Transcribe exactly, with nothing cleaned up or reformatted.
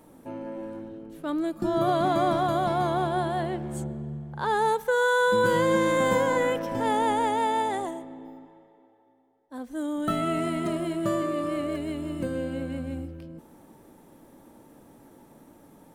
From the courts of the wicked, of the wicked.